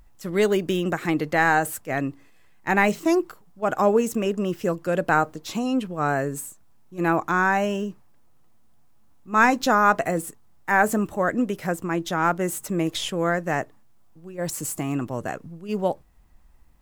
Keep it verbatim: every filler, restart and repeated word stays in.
to really being behind a desk. And and I think what always made me feel good about the change was, you know, I my job as as important because my job is to make sure that we are sustainable, that we will